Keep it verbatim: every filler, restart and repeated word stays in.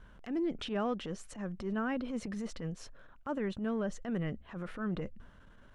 Eminent geologists have denied his existence, others no less eminent have affirmed it.